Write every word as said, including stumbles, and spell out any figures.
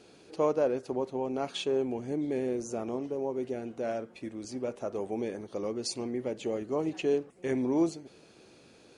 تا در ارتباط با نقش مهم زنان به ما بگن در پیروزی و تداوم انقلاب اسلامی و جایگاهی که امروز